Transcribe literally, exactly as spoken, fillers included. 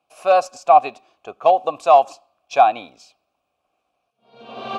first started to call themselves Chinese.